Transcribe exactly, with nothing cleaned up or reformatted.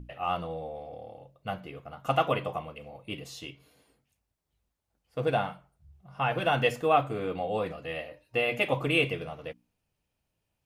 あのー、なんていうかな、肩こりとかもにもいいですし、そう普段、はい、普段デスクワークも多いので、で、結構クリエイティブなので、